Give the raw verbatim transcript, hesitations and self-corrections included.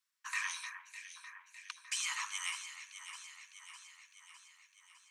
พี่จะทำยังไง